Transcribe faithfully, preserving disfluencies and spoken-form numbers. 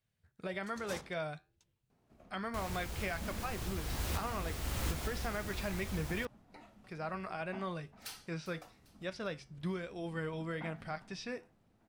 Like, I remember, like, uh, I remember I'm like, okay, I could probably do this. I don't know, like, the first time I ever tried making a video, because I don't know, I didn't know, like, it's like, you have to, like, do it over and over again, practice it.